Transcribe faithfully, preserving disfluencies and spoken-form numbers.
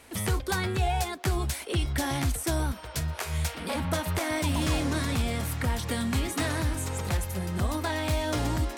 всю планету и кольцо неповторимое в каждом из нас. Здравствуй, новое утро.